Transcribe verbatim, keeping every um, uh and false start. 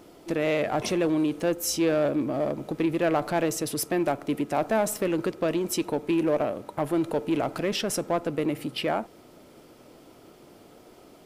între acele unități cu privire la care se suspendă activitatea, astfel încât părinții copiilor, având copii la creșă, să poată beneficia